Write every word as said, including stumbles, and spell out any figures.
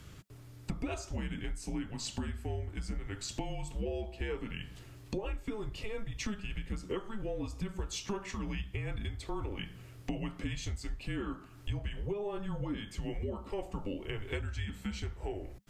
The best way to insulate with spray foam is in an exposed wall cavity. Blind filling can be tricky because every wall is different structurally and internally, but with patience and care, you'll be well on your way to a more comfortable and energy-efficient home.